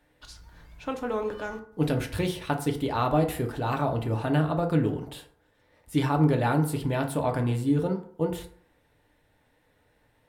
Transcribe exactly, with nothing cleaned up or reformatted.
schon verloren gegangen. Unterm Strich hat sich die Arbeit für Clara und Johanna aber gelohnt. Sie haben gelernt, sich mehr zu organisieren und